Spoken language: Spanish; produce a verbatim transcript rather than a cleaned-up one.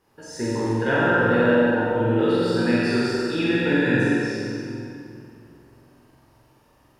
Se encontraba rodeada por numerosos anexos y dependencias.